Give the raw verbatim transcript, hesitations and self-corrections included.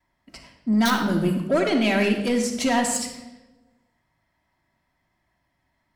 not moving. Ordinary is just